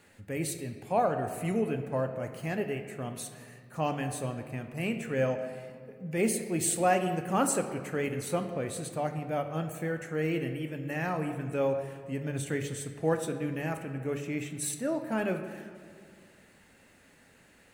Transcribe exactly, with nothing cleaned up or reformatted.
based in part or fueled in part by candidate Trump's comments on the campaign trail, basically slagging the concept of trade in some places, talking about unfair trade, and even now, even though the administration supports a new NAFTA negotiation, still kind of